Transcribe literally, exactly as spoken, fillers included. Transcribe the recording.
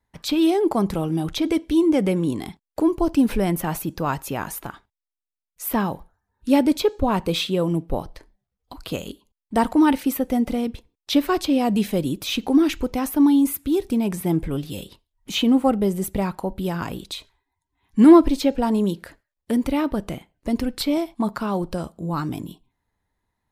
Ce e în controlul meu? Ce depinde de mine? Cum pot influența situația asta? Sau, ea de ce poate și eu nu pot? Ok, dar cum ar fi să te întrebi? Ce face ea diferit și cum aș putea să mă inspir din exemplul ei? Și nu vorbesc despre a copia aici. Nu mă pricep la nimic. Întreabă-te, pentru ce mă caută oamenii?